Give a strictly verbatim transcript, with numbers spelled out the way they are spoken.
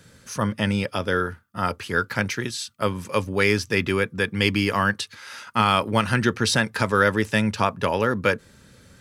from any other uh, peer countries of of ways they do it that maybe aren't uh, one hundred percent cover everything top dollar, but